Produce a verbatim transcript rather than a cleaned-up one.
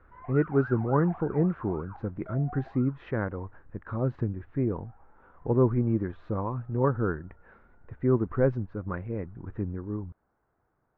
and it was the mournful influence of the unperceived shadow that caused him to feel, although he neither saw nor heard, to feel the presence of my head within the room.